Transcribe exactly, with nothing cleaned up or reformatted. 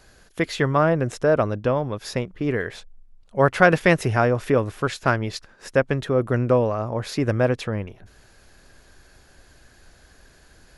Fix your mind instead on the dome of Saint Peter's. Or try to fancy how you'll feel the first time you step into a gondola or see the Mediterranean.